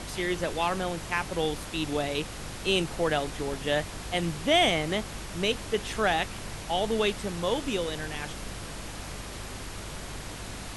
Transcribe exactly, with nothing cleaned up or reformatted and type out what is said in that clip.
Series at Watermelon Capital Speedway in Cordell, Georgia, and then make the trek all the way to Mobile International